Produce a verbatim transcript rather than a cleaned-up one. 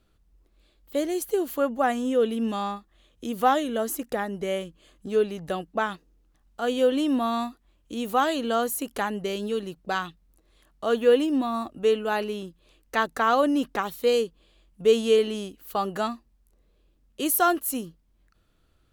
Filistin foi buai yolimo ivoire ilosika ndey yoli donkpa. Oyolimo ivoire ilosika ndey yolikpa. Oyolimo beluali cacao ni café beyeli fongan. Isonti